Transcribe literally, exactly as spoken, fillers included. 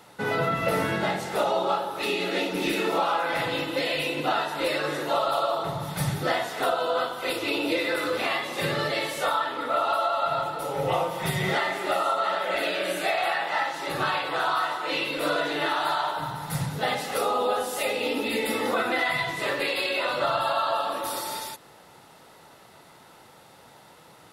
Let's go up feeling you are anything but beautiful. Let's go up thinking you can't do this on your own. Let's go up being scared that you might not be good enough. Let's go up saying you were meant to be alone.